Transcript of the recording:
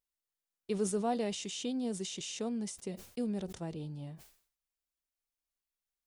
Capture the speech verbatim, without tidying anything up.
и вызывали ощущение защищенности и умиротворения.